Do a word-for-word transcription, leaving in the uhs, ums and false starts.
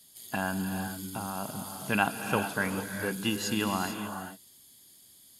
and uh, they're not filtering the D C line.